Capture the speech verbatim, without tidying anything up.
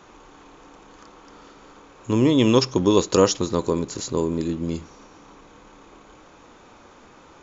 но мне немножко было страшно знакомиться с новыми людьми